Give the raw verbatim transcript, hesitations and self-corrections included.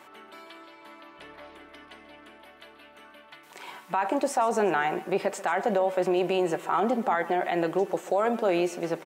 Back in two thousand nine, we had started off as me being the founding partner and a group of four employees with a